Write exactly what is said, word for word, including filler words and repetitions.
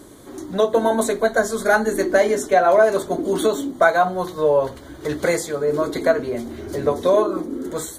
no tomamos en cuenta esos grandes detalles que a la hora de los concursos pagamos lo, el precio de no checar bien. El doctor pues